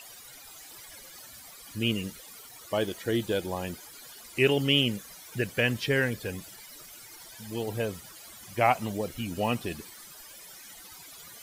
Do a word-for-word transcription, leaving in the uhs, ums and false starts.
meaning by the trade deadline, it'll mean that Ben Cherington will have gotten what he wanted